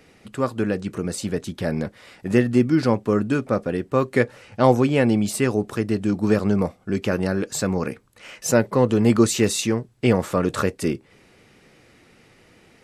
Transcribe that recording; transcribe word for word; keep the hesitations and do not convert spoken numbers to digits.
Victoire de la diplomatie vaticane. Dès le début, Jean-Paul deux, pape à l'époque, a envoyé un émissaire auprès des deux gouvernements, le cardinal Samoré. Cinq ans de négociations et enfin le traité.